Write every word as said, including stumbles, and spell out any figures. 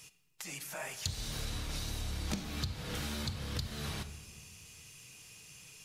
Deepfake.